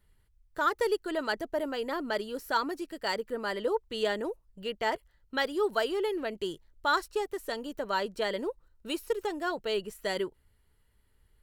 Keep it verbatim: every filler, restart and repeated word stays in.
కాథలిక్కుల మతపరమైన మరియు సామాజిక కార్యక్రమాలలో పియానో, గిటార్ మరియు వయోలిన్ వంటి పాశ్చాత్య సంగీత వాయిద్యాలను విస్తృతంగా ఉపయోగిస్తారు.